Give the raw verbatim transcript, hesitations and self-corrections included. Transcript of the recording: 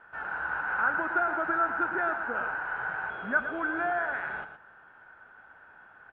المطالبة بلمسة يد، يقول لا.